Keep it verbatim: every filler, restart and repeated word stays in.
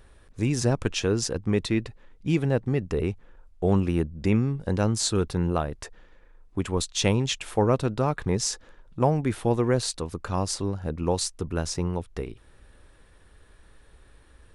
These apertures admitted, even at midday, only a dim and uncertain light, which was changed for utter darkness long before the rest of the castle had lost the blessing of day.